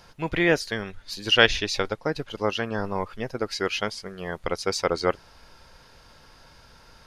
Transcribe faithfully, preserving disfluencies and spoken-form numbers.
Мы приветствуем содержащиеся в докладе предложения о новых методах совершенствования процесса развертывания.